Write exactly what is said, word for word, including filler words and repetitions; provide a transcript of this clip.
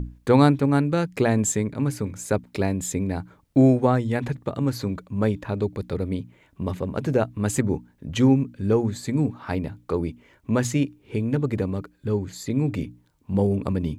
ꯇꯣꯉꯥꯟ ꯇꯣꯉꯥꯟꯕ ꯀ꯭ꯂꯦꯟꯁꯤꯡ ꯑꯃꯁꯨꯡ ꯁꯕꯀ꯭ꯂꯦꯟꯁꯤꯡꯅ ꯎ ꯋꯥ ꯌꯥꯟꯊꯠꯄ ꯑꯃꯁꯨꯡ ꯃꯩ ꯊꯥꯗꯣꯛꯄ ꯇꯧꯔꯝꯃꯤ꯫ ꯃꯐꯝ ꯑꯗꯨꯗ ꯃꯁꯤꯕꯨ ꯓꯨꯝ ꯂꯧꯎ ꯁꯤꯡꯎ ꯍꯥꯏꯅ ꯀꯧꯏ꯫ ꯃꯁꯤ ꯍꯤꯡꯅꯕꯒꯤꯗꯃꯛ ꯂꯧꯎ ꯁꯤꯡꯎꯒꯤ ꯃꯑꯣꯡ ꯑꯃꯅꯤ꯫